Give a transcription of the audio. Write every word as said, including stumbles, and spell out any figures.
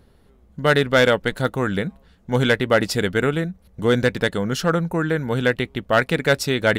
বাড়ির বাইরে অপেক্ষা করলেন। মহিলাটি বাড়ি ছেড়ে বেরোলেন। গোয়েন্দাটি তাকে অনুসরণ করলেন। মহিলাটি একটি পার্কের কাছে গাড়ি